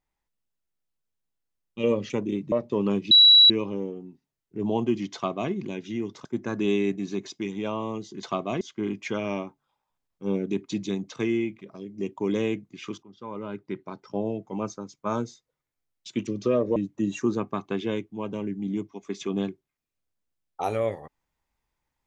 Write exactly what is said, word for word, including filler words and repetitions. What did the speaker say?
Alors, tu as des, des- ton avis sur euh, le monde du travail, la vie au travail. Est-ce que tu as des, des expériences de travail? Est-ce que tu as euh, des petites intrigues avec des collègues, des choses comme ça, voilà, avec tes patrons? Comment ça se passe? Est-ce que tu voudrais avoir des, des choses à partager avec moi dans le milieu professionnel? Alors,